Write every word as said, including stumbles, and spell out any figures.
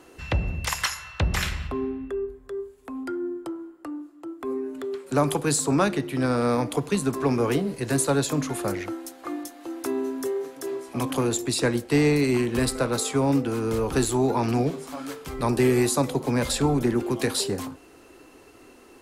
L'entreprise Somac est une entreprise de plomberie et d'installation de chauffage. Notre spécialité est l'installation de réseaux en eau dans des centres commerciaux ou des locaux tertiaires.